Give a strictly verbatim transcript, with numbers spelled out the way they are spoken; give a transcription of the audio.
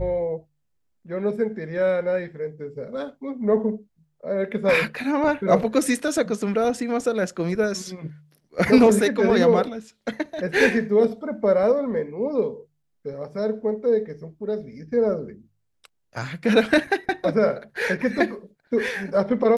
no, yo no sentiría nada diferente. O sea, ah, un ojo, a ver qué sabe. Ah, caramba, pero, ¿a poco sí estás acostumbrado así más a las comidas? No, no sé cómo digo, llamarlas. Es que si tú has preparado el menudo, te vas a dar cuenta de que son puras vísceras, güey. Ah, caramba. O sea, es que tú, tú has preparado